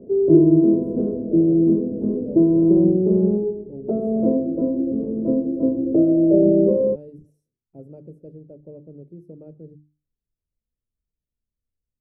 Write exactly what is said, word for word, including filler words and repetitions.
As máquinas que a gente está colocando aqui são máquinas de